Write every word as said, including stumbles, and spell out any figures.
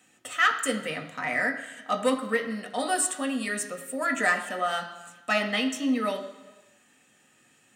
Captain Vampire, a book written almost twenty years before Dracula by a nineteen-year-old